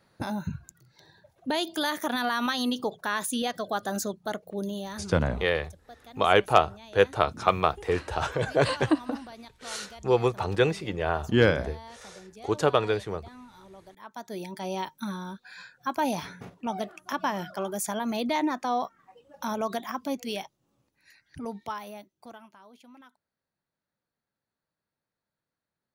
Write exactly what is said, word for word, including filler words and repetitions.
Uh. Baiklah, karena lama ini kok kasih ya kekuatan super kuni ya. 있잖아요. 예, 뭐 알파, 베타, 감마, 델타. 뭐 뭐 방정식이냐? 예. 고차 방정식만. Apa tuh yang kayak uh, apa ya? Logat apa? Kalau nggak salah Medan atau uh, logat apa itu ya? Lupa ya, kurang tahu. Cuman aku